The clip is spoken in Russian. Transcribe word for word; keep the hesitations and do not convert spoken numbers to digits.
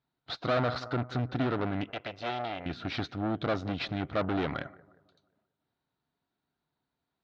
В странах с концентрированными эпидемиями существуют различные проблемы.